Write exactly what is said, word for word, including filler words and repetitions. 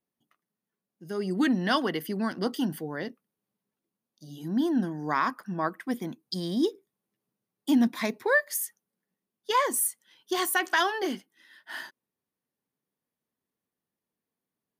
though you wouldn't know it if you weren't looking for it. You mean the rock marked with an E? In the pipeworks? Yes, yes, I found it.